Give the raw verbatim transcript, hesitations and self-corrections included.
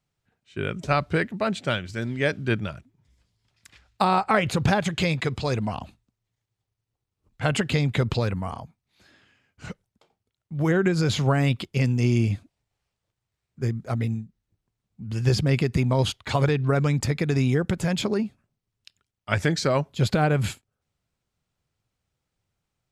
Should have the top pick a bunch of times. Didn't get, did not. Uh, all right, so Patrick Kane could play tomorrow. Patrick Kane could play tomorrow. Where does this rank in the, the I mean, did this make it the most coveted Red Wing ticket of the year, potentially? I think so. Just out of